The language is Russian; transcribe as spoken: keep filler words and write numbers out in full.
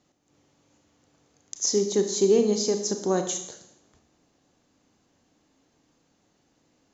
цветет сирень а сердце плачут